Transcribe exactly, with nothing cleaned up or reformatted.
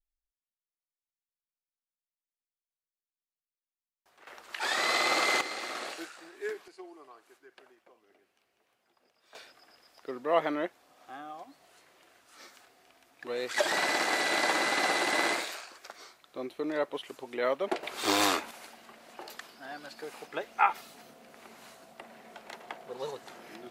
Ut i solen, Anke, slipper du lite av mögel. Går det bra, Henry? Ja. Wait. Du har inte funderat på att slå på glöden? Mm. Nej, men ska vi koppla i? Ah!